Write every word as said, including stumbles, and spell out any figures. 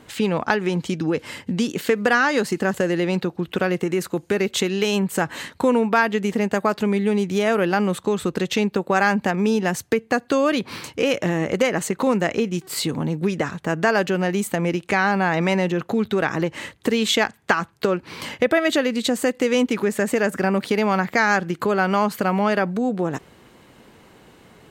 fino al ventidue di febbraio. Si tratta dell'evento culturale tedesco per eccellenza, con un budget di trentaquattro milioni di euro e l'anno scorso trecentoquarantamila spettatori, e, eh, ed è la seconda edizione guidata dalla giornalista americana e manager culturale Trisha Tuttle. E poi invece alle diciassette e venti questa sera sgranocchieremo Anacardi con la nostra Moira Bubola.